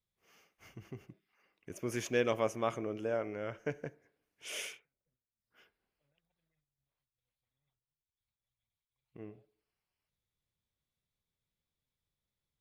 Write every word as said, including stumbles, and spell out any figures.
Jetzt muss ich schnell noch was machen und lernen, ja. Hm.